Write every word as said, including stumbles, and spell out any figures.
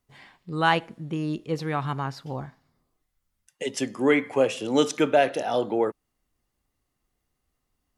like the Israel-Hamas war? It's a great question. Let's go back to Al Gore.